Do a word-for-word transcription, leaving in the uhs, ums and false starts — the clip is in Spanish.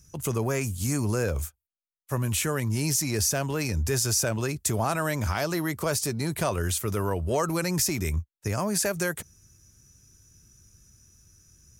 for the way you live. From ensuring easy assembly and disassembly to honoring highly requested new colors for their award-winning seating, they always have their